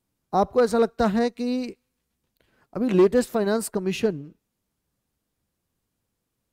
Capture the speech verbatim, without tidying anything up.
आपको ऐसा लगता है कि अभी लेटेस्ट फाइनेंस कमीशन